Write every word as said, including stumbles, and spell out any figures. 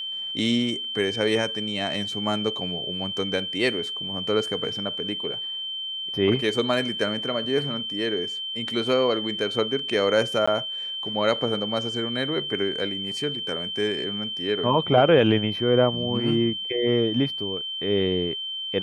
Y, pero esa vieja tenía en su mando como un montón de antihéroes, como son todos los que aparecen en la película. Sí, Porque esos manes, literalmente, la mayoría son antihéroes. Incluso el Winter Soldier, que ahora está como ahora pasando más a ser un héroe, pero al inicio, literalmente, era un antihéroe. no, claro, y al inicio era Ujú. muy que, listo, eh,